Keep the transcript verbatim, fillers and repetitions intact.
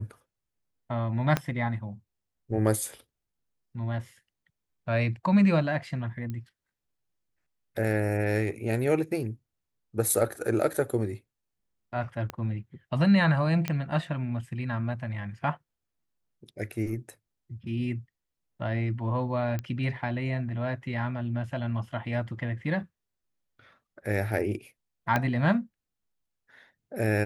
اه ممثل يعني هو. ممثل. ممثل. طيب كوميدي ولا اكشن ولا الحاجات دي؟ آه يعني هو الاتنين، بس أكتر الأكتر كوميدي. اكتر كوميدي. اظن يعني هو يمكن من اشهر الممثلين عامة يعني، صح؟ أكيد. اكيد. طيب وهو كبير حاليا دلوقتي، عمل مثلا مسرحيات وكده كتيرة. آه حقيقي. عادل امام.